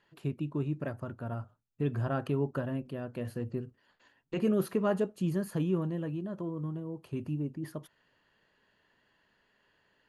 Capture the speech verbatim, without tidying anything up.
खेती को ही प्रेफर करा। फिर घर आके वो करें क्या कैसे फिर, लेकिन उसके बाद जब चीज़ें सही होने लगी ना तो उन्होंने वो खेती वेती सब